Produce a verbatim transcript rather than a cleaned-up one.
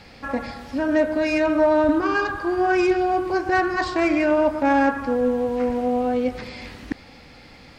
З великою ломакою поза нашою хатою.